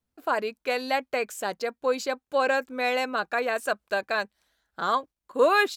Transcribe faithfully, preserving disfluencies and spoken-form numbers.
फारीक केल्ल्या टॅक्साचे पयशे परत मेळ्ळे म्हाका ह्या सप्तकांत. हांव खूश.